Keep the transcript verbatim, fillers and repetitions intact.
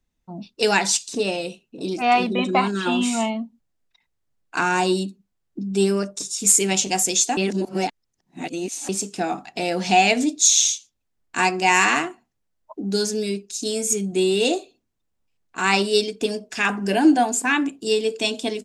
Eu acho que é. Ele, É aí ele é bem de pertinho, Manaus. é. Aí deu aqui que você vai chegar sexta-feira. Esse aqui, ó. É o Revit H dois mil e quinze D. Aí ele tem um cabo grandão, sabe? E ele tem aquele